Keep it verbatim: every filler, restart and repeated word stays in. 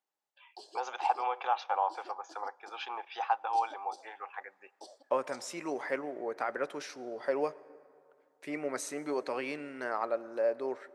الناس بتحب مايكل عشان العاطفة بس مركزوش ان في حد هو اللي موجه له الحاجات دي. اه تمثيله حلو وتعبيرات وشه حلوة، في ممثلين بيبقوا طاغيين على الدور.